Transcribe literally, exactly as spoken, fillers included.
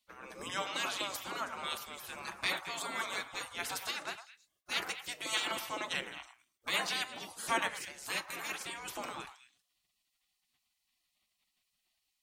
Milyonlarca insan öldü masum üstünde. Belki o zaman yaşasaydı derdik ki dünyanın sonu geliyor. Bence bu şöyle bir şey. Zevkli her şeyin bir sonu var.